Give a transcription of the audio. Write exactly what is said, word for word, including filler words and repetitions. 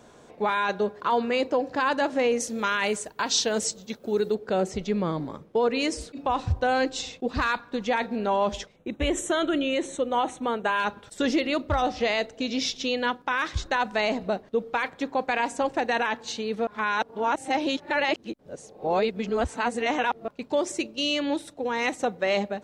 aumentam cada vez mais a chance de cura do câncer de mama. Por isso, é importante o rápido diagnóstico. E pensando nisso, nosso mandato sugeriu o projeto que destina parte da verba do Pacto de Cooperação Federativa a que conseguimos, com essa verba,